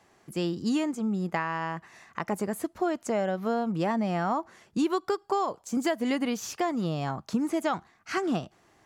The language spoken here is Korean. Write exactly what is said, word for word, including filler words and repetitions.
이제 이은지입니다. 아까 제가 스포했죠, 여러분. 미안해요. 이 부 끝곡 진짜 들려드릴 시간이에요. 김세정, 항해.